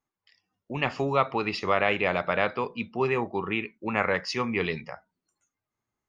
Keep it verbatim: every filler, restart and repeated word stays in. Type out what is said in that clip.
Una fuga puede llevar aire al aparato y puede ocurrir una reacción violenta.